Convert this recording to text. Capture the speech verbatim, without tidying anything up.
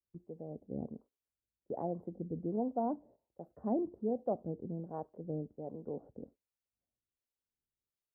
die gewählt werden. Die einzige Bedingung war, dass kein Tier doppelt in den Rat gewählt werden durfte.